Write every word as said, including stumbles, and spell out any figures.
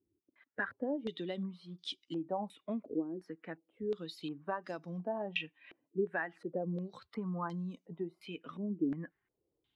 Partage de la musique, les danses hongroises capturent ces vagabondages. Les valses d'amour témoignent de ces rengaines